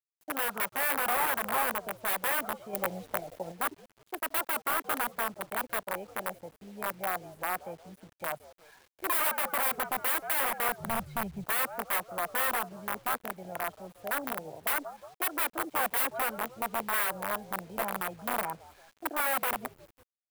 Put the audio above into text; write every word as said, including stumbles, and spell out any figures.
la țara de mai decât cea doi, deși ele niște fonduri, și să facă tot ce le stă în puteri ca proiectele să fie realizate cu succes. Primul păsărea a făcut asta, a fost și echipat cu calculatoarea bibliotecii din orașul său, Neoda, iar de atunci a face lucrurile mult din bine mai bine. Într-o